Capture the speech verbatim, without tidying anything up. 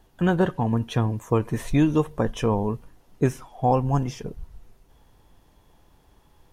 Another common term for this use of petrol is hall monitor.